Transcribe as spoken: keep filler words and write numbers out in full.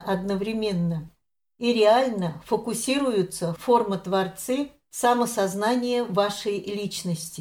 одновременно. И реально фокусируются форма-творцы, самосознание вашей личности.